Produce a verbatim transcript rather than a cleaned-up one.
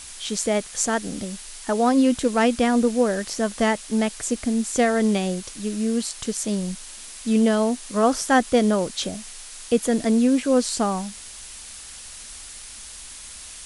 she said suddenly. "I want you to write down the words of that Mexican serenade you used to sing. You know, Rosa de Noche. It's an unusual song."